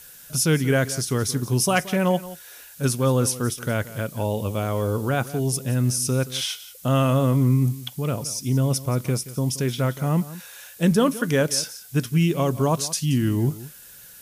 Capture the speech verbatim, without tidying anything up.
episode, you get access to our super cool Slack channel, as well as first crack at all of our raffles and such. Um, what else? Email us, podcast at film stage dot com. And don't forget that we are brought to you